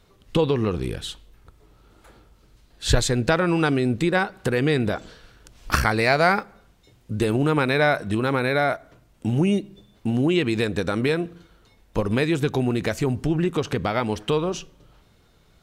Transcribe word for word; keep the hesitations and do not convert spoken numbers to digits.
todos los días. Se asentaron una mentira tremenda, jaleada de una manera, de una manera muy, muy evidente también por medios de comunicación públicos que pagamos todos